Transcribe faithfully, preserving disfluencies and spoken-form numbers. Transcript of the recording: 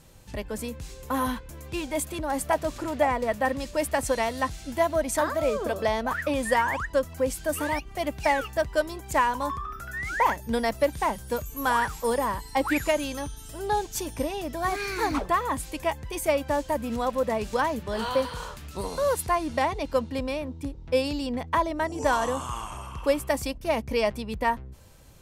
Così. Ah, il destino è stato crudele a darmi questa sorella. Devo risolvere oh. il problema. Esatto, questo sarà perfetto. Cominciamo. Beh, non è perfetto, ma ora è più carino. Non ci credo, è fantastica. Ti sei tolta di nuovo dai guai, volpe. Oh, stai bene, complimenti. Eileen ha le mani d'oro. Questa sì che è creatività.